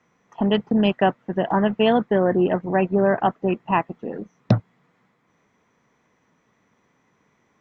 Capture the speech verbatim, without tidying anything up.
tended to make up for the unavailability of regular update packages.